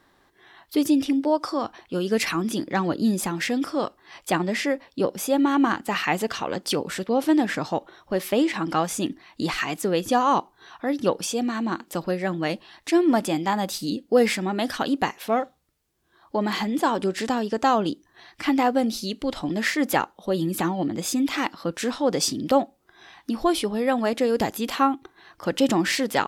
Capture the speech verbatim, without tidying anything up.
最近听播客有一个场景让我印象深刻，讲的是有些妈妈在孩子考了九十多分的时候会非常高兴，以孩子为骄傲，而有些妈妈则会认为这么简单的题为什么没考一百分？我们很早就知道一个道理，看待问题不同的视角会影响我们的心态和之后的行动。你或许会认为这有点鸡汤，可这种视角